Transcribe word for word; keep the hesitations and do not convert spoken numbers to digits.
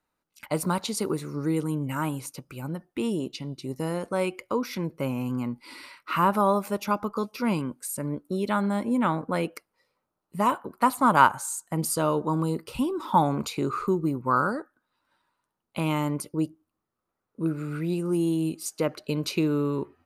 As much as it was really nice to be on the beach and do the, like, ocean thing and have all of the tropical drinks and eat on the you know, like, that that's not us, and so when we came home to who we were and we we really stepped into